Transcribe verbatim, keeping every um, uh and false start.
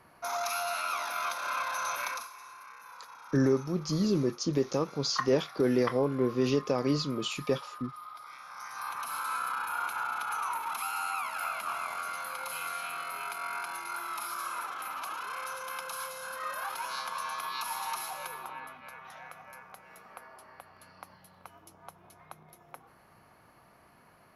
Le bouddhisme tibétain considère que les rend le végétarisme superflu.